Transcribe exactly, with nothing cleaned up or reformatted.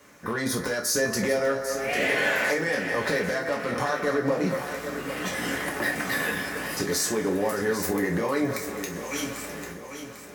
Agrees with that said together? Amen. Amen. Okay, back up and park, everybody. Take a swig of water here before we get going.